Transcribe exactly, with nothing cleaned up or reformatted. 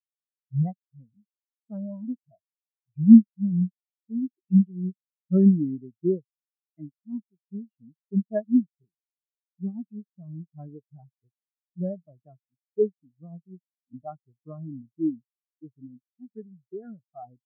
Neck pain, sciatica, joint pain, sports injury, herniated disc, and complications from pregnancy. Rogers Sound Chiropractic, led by Doctor Stacy Rogers and Doctor Brian McGee, is an integrity-verified